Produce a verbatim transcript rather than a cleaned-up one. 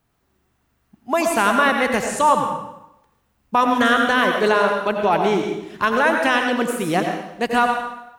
ไม่สามารถแม้แต่ซ่อมปั๊มน้ำได้เวลาวันก่อนนี่อ่างล้างจานเนี่ยมันเสียนะครับ